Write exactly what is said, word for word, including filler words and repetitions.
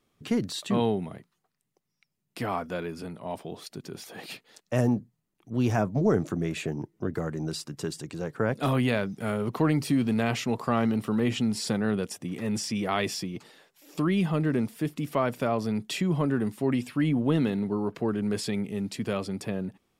kids, too. Oh, my God, that is an awful statistic. And we have more information regarding this statistic. Is that correct? Oh, yeah. Uh, according to the National Crime Information Center, that's the N C I C, three hundred fifty-five thousand two hundred forty-three women were reported missing in two thousand ten.